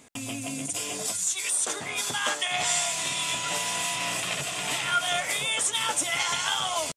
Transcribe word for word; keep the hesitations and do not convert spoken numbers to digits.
You scream my name. Now there is no doubt.